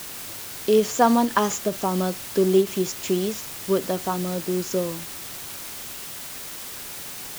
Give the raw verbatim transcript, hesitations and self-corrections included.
If someone asked the farmer to leave his trees, would the farmer do so?